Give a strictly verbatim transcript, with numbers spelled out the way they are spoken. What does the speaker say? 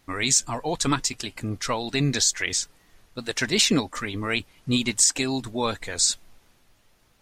creameries are automatically controlled industries, but the traditional creamery needed skilled workers.